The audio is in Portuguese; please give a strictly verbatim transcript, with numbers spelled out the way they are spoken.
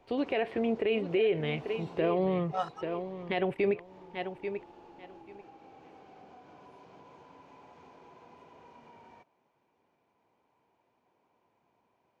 tudo que era filme em três D, né? Então, então era um filme, era um filme, era um filme.